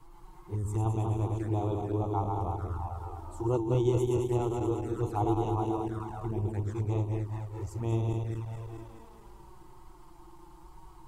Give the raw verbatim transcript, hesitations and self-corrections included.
इनसे हम manufacturing level पूरा काम करवाते हैं। सूरत में ये स्थिति है, और सूरत में तो सारी की हमारी मैन्युफैक्चरिंग है। इसमें